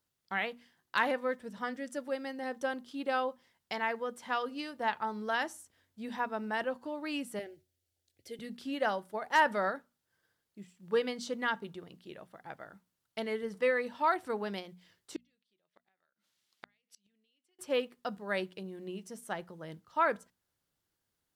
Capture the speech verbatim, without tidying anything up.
All right. I have worked with hundreds of women that have done keto, and I will tell you that unless you have a medical reason to do keto forever, you, women should not be doing keto forever. And it is very hard for women to do keto forever. All right. So you need to take a break and you need to cycle in carbs.